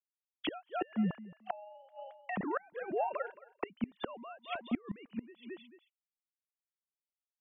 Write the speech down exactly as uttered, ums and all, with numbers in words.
Waller, thank you so much. You are making this